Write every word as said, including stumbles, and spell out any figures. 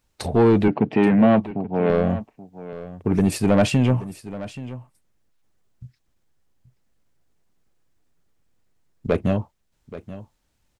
Trop de côté humain pour, euh, pour le bénéfice de la machine, genre. Black Mirror.